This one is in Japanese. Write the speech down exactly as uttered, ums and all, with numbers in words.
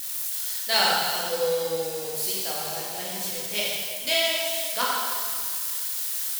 だからあのツイッターをやり始めて、でが